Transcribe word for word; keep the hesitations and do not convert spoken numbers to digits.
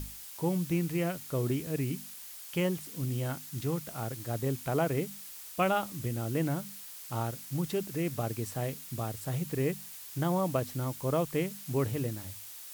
ᱠᱚᱢ ᱫᱤᱱ ᱨᱮᱭᱟᱜ ᱠᱟᱹᱣᱰᱤ ᱟᱹᱨᱤ ᱠᱮᱞᱥ ᱩᱱᱤᱭᱟᱜ ᱡᱳᱴ ᱟᱨ ᱜᱟᱫᱮᱞ ᱛᱟᱞᱟᱨᱮ ᱯᱟᱲᱟᱜ ᱵᱮᱱᱟᱣ ᱞᱮᱱᱟ ᱟᱨ ᱢᱩᱪᱟᱹᱫ ᱨᱮ ᱵᱟᱨᱜᱮᱥᱟᱭ ᱵᱟᱨ ᱥᱟᱹᱦᱤᱛ ᱨᱮ ᱱᱟᱣᱟ ᱵᱟᱪᱷᱱᱟᱣ ᱠᱚᱨᱟᱣ ᱛᱮ ᱵᱚᱲᱦᱮ ᱞᱮᱱᱟᱭ ᱾